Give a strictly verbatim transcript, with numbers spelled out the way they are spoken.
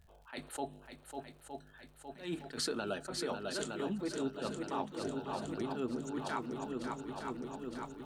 hạnh phúc, hạnh phúc, hạnh phúc, hạnh phúc. Đây thực sự là lời phát biểu rất là đúng với tư tưởng của Bảo Tổng Bí thư Nguyễn Phú Trọng.